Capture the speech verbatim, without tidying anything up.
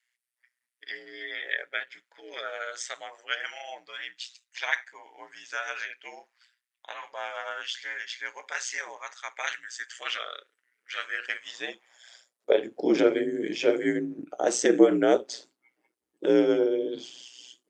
Et bah, du coup, heu, ça m'a vraiment donné une petite claque au au visage et tout. Alors, bah, je l'ai je l'ai repassé au rattrapage, mais cette fois, j'a j'avais révisé. Bah, du coup, j'avais eu j'avais eu une assez bonne note. Heu,